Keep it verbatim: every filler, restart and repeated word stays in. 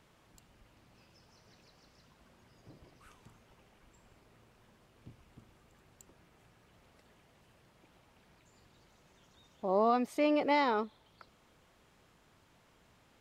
Oh, I'm seeing it now.